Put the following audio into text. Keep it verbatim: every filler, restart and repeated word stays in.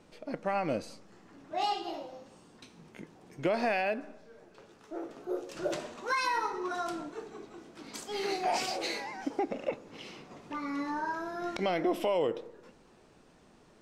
I promise. Go ahead. Come on, go forward.